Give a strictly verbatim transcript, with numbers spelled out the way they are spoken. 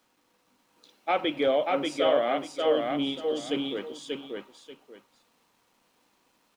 Abigail, Abigail, and Sarah told me a secret, a secret, a secret.